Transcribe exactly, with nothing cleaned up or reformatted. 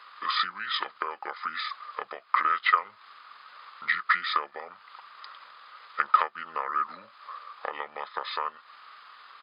a series of biographies about Claire Chiang, G P Selvam, and Kabir Narehru Alamathasan